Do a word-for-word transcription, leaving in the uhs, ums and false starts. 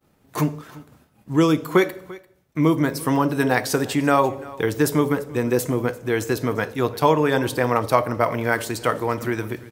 Really quick movements from one to the next so that you know there's this movement, then this movement, there's this movement. You'll totally understand what I'm talking about when you actually start going through the video.